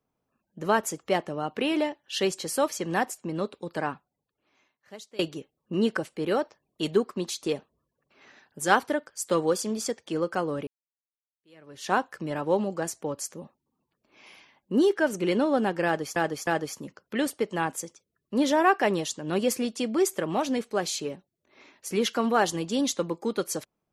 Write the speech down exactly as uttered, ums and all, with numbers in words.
двадцать пятого апреля, шесть часов семнадцать минут утра. Хэштеги «Ника вперед», «Иду к мечте». Завтрак сто восемьдесят килокалорий. Первый шаг к мировому господству. Ника взглянула на градус, радость, радостник, плюс пятнадцать. Не жара, конечно, но если идти быстро, можно и в плаще. Слишком важный день, чтобы кутаться в